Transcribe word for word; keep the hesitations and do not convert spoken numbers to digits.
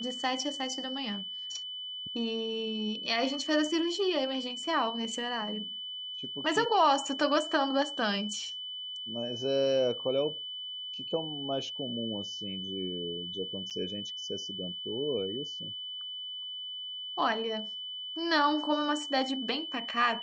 de sete às sete da manhã. E, e aí a gente fez a cirurgia emergencial nesse horário. Tipo Mas eu que. gosto, tô gostando bastante. Mas é. Qual é o. O que, que é o mais comum, assim, de, de acontecer? Gente que se acidentou, é isso? Olha, não, como é uma cidade bem pacata.